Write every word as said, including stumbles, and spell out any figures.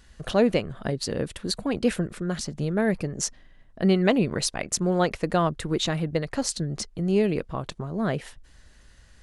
The clothing, I observed, was quite different from that of the Americans, and in many respects more like the garb to which I had been accustomed in the earlier part of my life.